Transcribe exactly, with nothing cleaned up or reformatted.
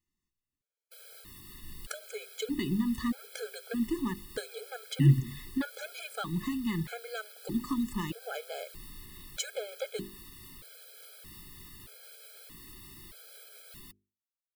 Công việc chuẩn bị năm tháng thường được lên kế hoạch từ những năm trước. Năm tháng hy vọng hai không hai lăm cũng không phải ngoại lệ. Chủ đề đã được